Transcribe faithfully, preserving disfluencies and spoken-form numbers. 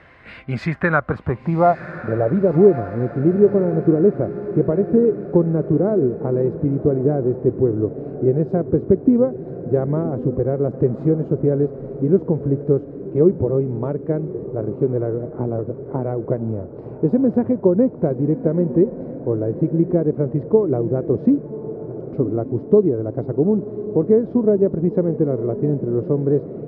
Insiste en la perspectiva de la vida buena, en equilibrio con la naturaleza, que parece connatural a la espiritualidad de este pueblo. Y en esa perspectiva llama a superar las tensiones sociales y los conflictos que hoy por hoy marcan la región de la Araucanía. Ese mensaje conecta directamente con la encíclica de Francisco Laudato Si, sobre la custodia de la casa común, porque subraya precisamente la relación entre los hombres